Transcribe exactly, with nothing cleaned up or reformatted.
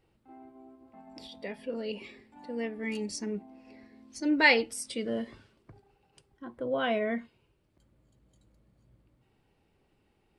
It's definitely delivering some some bites to the at the wire.